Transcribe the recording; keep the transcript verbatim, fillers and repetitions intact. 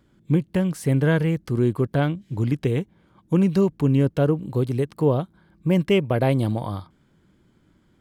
ᱢᱤᱫᱴᱟᱝ ᱥᱮᱸᱫᱽᱨᱟ ᱨᱮ ᱛᱩᱨᱩᱭ ᱜᱚᱴᱟᱝ ᱜᱩᱞᱤᱛᱮ ᱩᱱᱤ ᱫᱚ ᱯᱩᱱᱭᱟ ᱛᱟᱹᱨᱩᱵᱽ ᱜᱚᱡ ᱞᱮᱫ ᱠᱚᱣᱟ ᱢᱮᱱᱛᱮ ᱵᱟᱰᱟᱭ ᱧᱟᱢᱚᱜᱼᱟ ᱾